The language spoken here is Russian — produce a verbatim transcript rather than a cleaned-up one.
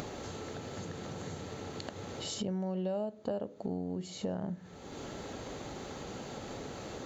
симулятор гуся